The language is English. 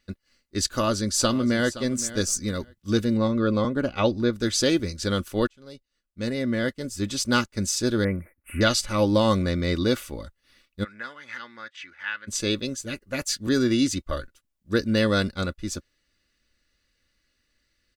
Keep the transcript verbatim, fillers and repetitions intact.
is causing some causing Americans, some Americans, this, you know, living longer and longer to outlive their savings. And unfortunately, many Americans, they're just not considering just how long they may live for. You know, knowing how much you have in savings, that that's really the easy part. Written there on, on a piece of